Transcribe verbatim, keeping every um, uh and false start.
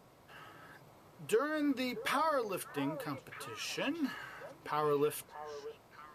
During the powerlifting competition, powerlift